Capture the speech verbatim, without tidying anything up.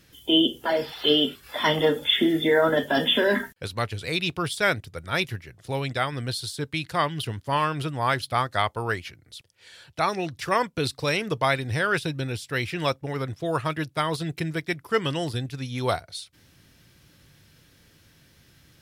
state-by-state kind of choose-your-own-adventure. As much as eighty percent of the nitrogen flowing down the Mississippi comes from farms and livestock operations. Donald Trump has claimed the Biden-Harris administration let more than four hundred thousand convicted criminals into the U S